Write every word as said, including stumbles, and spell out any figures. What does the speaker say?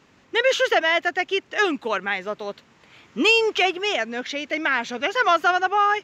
Nem is üzemeltetek itt önkormányzatot. Nincs egy mérnökség, itt egy másod. Ez nem azzal van a baj,